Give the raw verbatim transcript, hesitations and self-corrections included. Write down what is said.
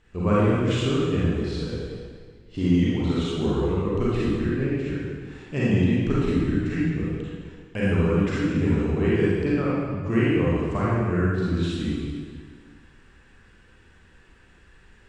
Nobody understood him, they said. He was a squirrel of a peculiar nature, and needed peculiar treatment, and nobody treated him in a way that did not grate on the finer nerves of his feet.